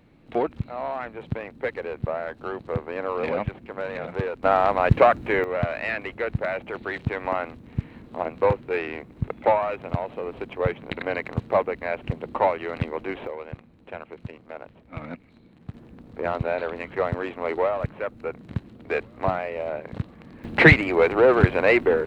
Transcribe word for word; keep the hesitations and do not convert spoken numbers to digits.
Ford? Oh, I'm just being picketed by a group of the Interreligious yeah. Committee on Vietnam. I talked to uh, Andy Goodpaster, briefed him on on both the, the pause and also the situation in the Dominican Republic, and asked him to call you, and he will do so within ten or fifteen minutes. All right. Beyond that, everything's going reasonably well, except that that my uh, treaty with Rivers and Hebert